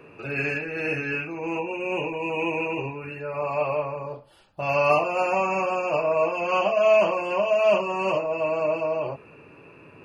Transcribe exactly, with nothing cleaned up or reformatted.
Alleluia.